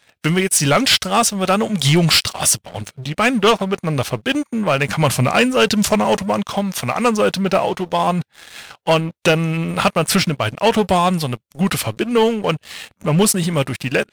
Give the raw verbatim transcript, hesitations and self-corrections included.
wenn wir jetzt die Landstraße, wenn wir da eine Umgehungsstraße bauen, die beiden Dörfer miteinander verbinden, weil dann kann man von der einen Seite von der Autobahn kommen, von der anderen Seite mit der Autobahn und dann hat man zwischen den beiden Autobahnen so eine gute Verbindung und man muss nicht immer durch die